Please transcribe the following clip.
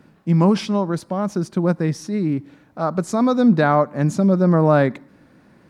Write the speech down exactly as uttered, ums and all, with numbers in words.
emotional responses to what they see, uh, but some of them doubt, and some of them are like,